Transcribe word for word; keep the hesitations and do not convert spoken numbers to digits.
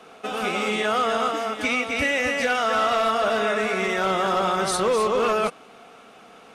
किथे जा